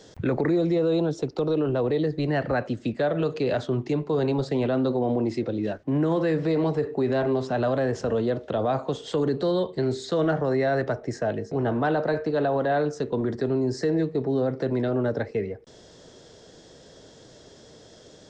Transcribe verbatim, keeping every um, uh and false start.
Lo ocurrido el día de hoy en el sector de Los Laureles viene a ratificar lo que hace un tiempo venimos señalando como municipalidad. No debemos descuidarnos a la hora de desarrollar trabajos, sobre todo en zonas rodeadas de pastizales. Una mala práctica laboral se convirtió en un incendio que pudo haber terminado en una tragedia.